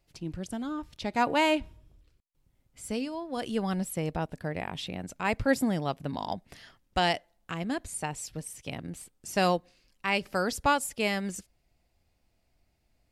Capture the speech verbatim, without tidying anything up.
fifteen percent off. Check out Way. Say what you want to say about the Kardashians. I personally love them all, but I'm obsessed with Skims. So I first bought Skims